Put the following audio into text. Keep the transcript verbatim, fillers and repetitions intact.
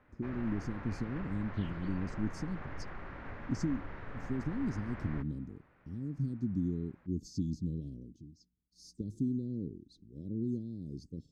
creating this episode and providing us with samples. You see, for as long as I can remember, I have had to deal with seasonal allergies. Stuffy nose, watery eyes, the